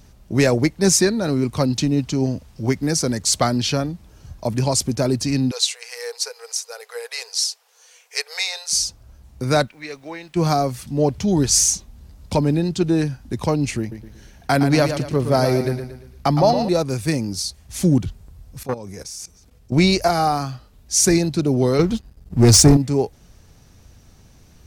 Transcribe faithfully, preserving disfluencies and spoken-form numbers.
We are witnessing, and we will continue to witness, an expansion of the hospitality industry here in Saint Vincent and the Grenadines. It means that we are going to have more tourists coming into the, the country, and, and we, have, we have to provide, provide among, among the other things, food for our guests. We are saying to the world, we're saying to